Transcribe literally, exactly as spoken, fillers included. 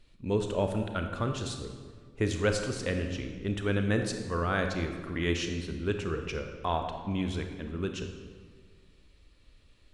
most often unconsciously, his restless energy into an immense variety of creations in literature, art, music, and religion.